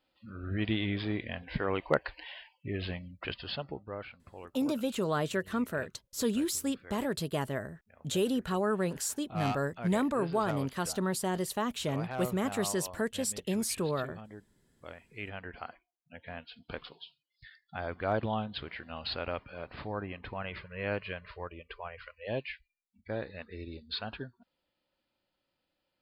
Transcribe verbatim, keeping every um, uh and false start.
really easy and fairly quick, using just a simple brush and polar. Individualize your comfort so you sleep better together. J D Power ranks Sleep Number uh, okay, number one in customer satisfaction so with mattresses now, purchased in-store. two hundred by eight hundred high, okay, and some pixels. I have guidelines which are now set up at forty and twenty from the edge and forty and twenty from the edge, okay, and eighty in the center.